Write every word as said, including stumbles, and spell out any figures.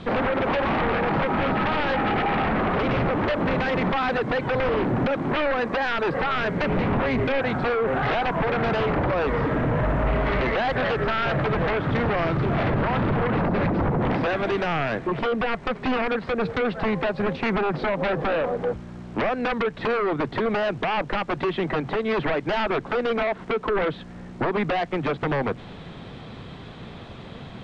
fifty ninety-five to take the lead. The Bruin down his time, fifty-three thirty-two. That'll put him in eighth place. His aggregate time for the first two runs, one forty-six seventy-nine. He came down fifteen hundredths in his first heat. That's an achievement itself right there. Run number two of the two-man bob competition continues. Right now, they're cleaning off the course. We'll be back in just a moment.